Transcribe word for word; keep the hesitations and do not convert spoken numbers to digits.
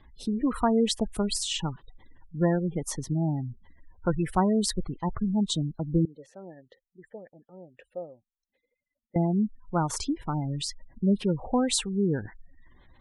He who fires the first shot rarely hits his man, for he fires with the apprehension of being disarmed before an armed foe. Then, whilst he fires, make your horse rear.